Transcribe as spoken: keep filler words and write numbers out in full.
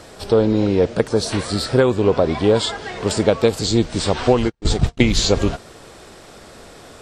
Αυτό είναι η επέκταση της χρέου δουλοπαρικίας προς την κατεύθυνση της απόλυτης εκποίησης αυτού